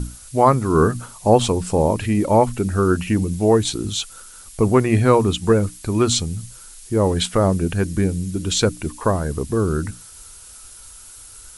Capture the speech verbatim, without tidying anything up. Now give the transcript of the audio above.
Wanderer also thought he often heard human voices, but when he held his breath to listen, he always found it had been the deceptive cry of a bird.